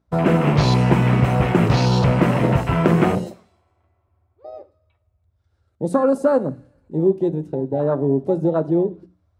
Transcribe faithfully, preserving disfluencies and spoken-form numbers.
Bonsoir le Sun, et vous qui êtes derrière vos postes de radio,